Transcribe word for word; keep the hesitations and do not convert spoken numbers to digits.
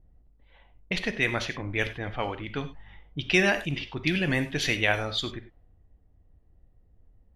Este tema se convierte en favorito y queda indiscutiblemente sellada su